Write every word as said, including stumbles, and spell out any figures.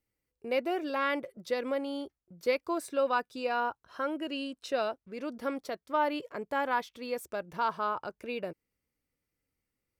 Netherlands, Germany, Czechoslovakia, Hungary च विरुद्धं चत्वारि अन्ताराष्ट्रियस्पर्धाः अक्रीडन्।